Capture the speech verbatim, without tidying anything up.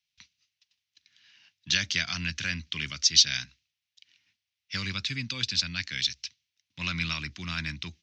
Jack ja Anne Trent tulivat sisään. He olivat hyvin toistensa näköiset. Molemmilla oli punainen tukka